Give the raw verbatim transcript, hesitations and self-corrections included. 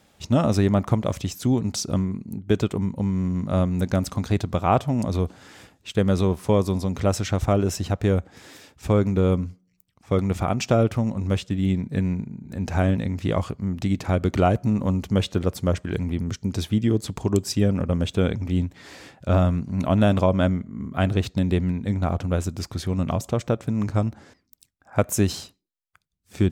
Ne? Also jemand kommt auf dich zu und ähm, bittet um, um ähm, eine ganz konkrete Beratung. Also ich stelle mir so vor, so, so ein klassischer Fall ist, ich habe hier folgende, folgende Veranstaltung und möchte die in, in Teilen irgendwie auch digital begleiten und möchte da zum Beispiel irgendwie ein bestimmtes Video zu produzieren oder möchte irgendwie ähm, einen Online-Raum einrichten, in dem in irgendeiner Art und Weise Diskussion und Austausch stattfinden kann. Hat sich für